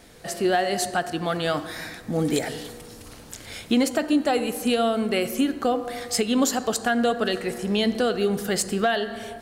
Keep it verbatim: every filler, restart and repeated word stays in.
Las ciudades patrimonio mundial. Y en esta quinta edición de Circo seguimos apostando por el crecimiento de un festival